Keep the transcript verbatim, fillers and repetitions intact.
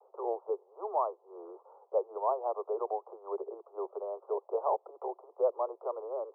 tools that you might use, that you might have available to you at A P O Financial to help people keep that money coming in